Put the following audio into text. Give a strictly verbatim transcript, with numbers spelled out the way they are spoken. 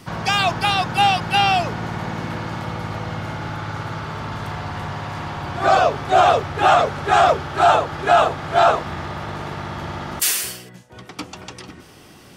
Go, go, go, go! Go, go, go, go, go, go, go!